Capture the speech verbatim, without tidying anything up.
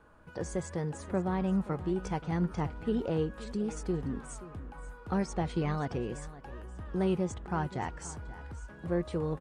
Assistance providing for B Tech M Tech P H D students. Our specialities. Latest projects. Virtual